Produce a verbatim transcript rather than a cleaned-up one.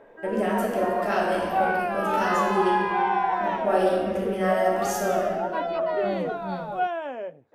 Gravidanza che accade in quel caso lì, non puoi incriminare la persona.